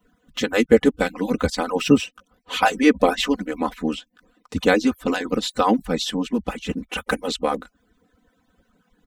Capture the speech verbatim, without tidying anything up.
چنئی پیٹھ بنگلور گژھان اوسُس ہائی وے باسیو نہٕ مےٚ محفوظ تکیازِ فلائی اوورس تام پھسیوس بہٕ بجن ٹرکن منٛز باگ